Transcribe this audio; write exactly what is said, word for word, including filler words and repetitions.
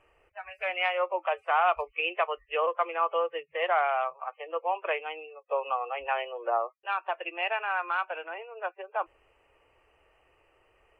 Que venía yo por Calzada, por Quinta, por, yo he caminado todo Tercera haciendo compras y no hay no, no, no hay nada inundado. No, hasta Primera nada más, pero no hay inundación tampoco.